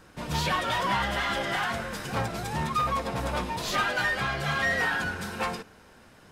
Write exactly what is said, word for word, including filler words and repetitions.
Sha-la-la-la-la. Sha-la-la-la-la.